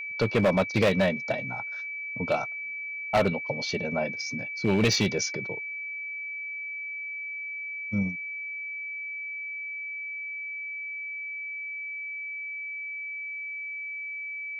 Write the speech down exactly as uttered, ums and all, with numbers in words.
とけば間違いないみたいなのがあるのかもしれないですね。すごい嬉しいですけど。うん。